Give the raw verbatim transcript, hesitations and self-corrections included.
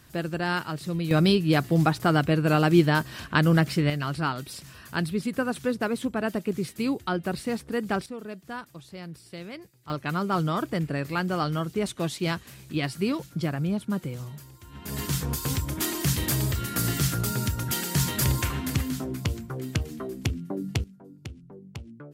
Perdre el seu millor amic i a punt va estar de perdre la vida en un accident als Alps. Ens visita després d'haver superat aquest estiu el tercer estret del seu repte Ocean Seven, al Canal del Nord, entre Irlanda del Nord i Escòcia, i es diu Jeremies Mateo.